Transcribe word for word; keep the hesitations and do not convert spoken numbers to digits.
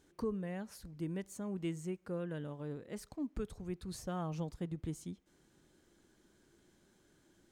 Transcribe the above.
commerces ou des médecins ou des écoles. Alors, euh, est-ce qu'on peut trouver tout ça à Argentré-du-Plessis ?